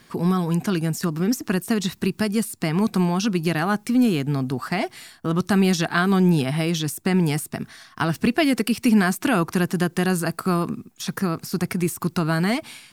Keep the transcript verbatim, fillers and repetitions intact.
umelú inteligenciu, lebo viem si predstaviť, že v prípade spamu to môže byť relatívne jednoduché, lebo tam je, že áno, nie, hej, že spam, nespam. Ale v prípade takých tých nástrojov, ktoré teda teraz ako však sú také diskutované,